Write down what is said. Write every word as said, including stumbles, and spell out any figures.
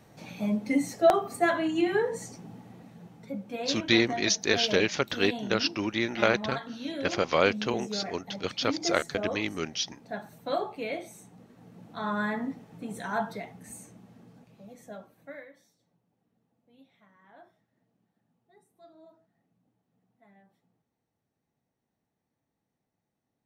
Zudem ist er stellvertretender Studienleiter der Verwaltungs- und Wirtschaftsakademie München.